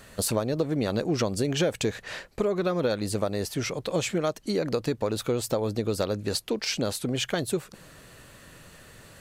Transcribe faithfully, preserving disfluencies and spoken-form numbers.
finansowania do wymiany urządzeń grzewczych. Program realizowany jest już od ośmiu lat i jak do tej pory skorzystało z niego zaledwie stu trzynastu mieszkańców.